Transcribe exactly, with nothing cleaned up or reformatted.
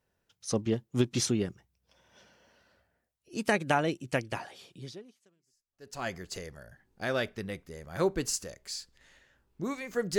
sobie wypisujemy. I tak dalej, i tak dalej. Jeżeli chcemy... The Tiger Tamer. I like the nickname. I hope it sticks. Moving from